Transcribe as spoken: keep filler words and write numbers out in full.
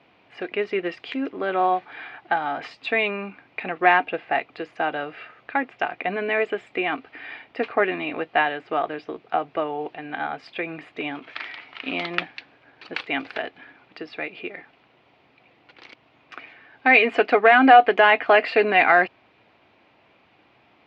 So it gives you this cute little uh, string kind of wrapped effect just out of cardstock. And then there is a stamp to coordinate with that as well. There's a, a bow and a string stamp in the stamp set, which is right here. Alright, and so to round out the die collection, there are